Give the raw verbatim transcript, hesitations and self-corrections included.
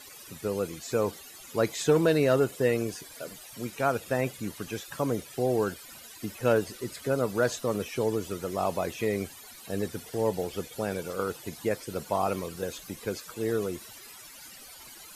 ability. So like so many other things, we got to thank you for just coming forward, because it's going to rest on the shoulders of the Lao Baixing and the deplorables of planet Earth to get to the bottom of this, because clearly